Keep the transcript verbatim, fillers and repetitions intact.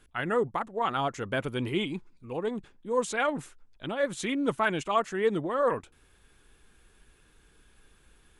I know but one archer better than he, Loring, yourself, and I have seen the finest archery in the world.